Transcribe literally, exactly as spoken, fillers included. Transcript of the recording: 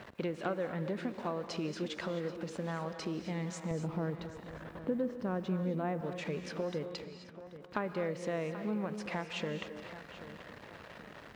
It is other and different qualities which color the personality and ensnare the heart. The thus dodgy and reliable traits hold it, I dare say, when once captured.